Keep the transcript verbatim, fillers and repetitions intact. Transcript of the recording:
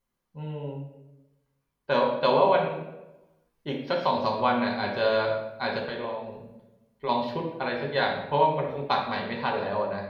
อืมแต่แต่ว่าวันอีกสักสองสามวันน่ะอาจจะอาจจะไปลองลองชุดอะไรสักอย่างเพราะว่ามันคงตัดใหม่ไม่ทันแล้วอะนะ